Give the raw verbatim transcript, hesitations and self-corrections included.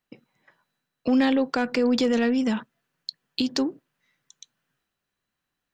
Una loca que huye de la vida. ¿Y tú?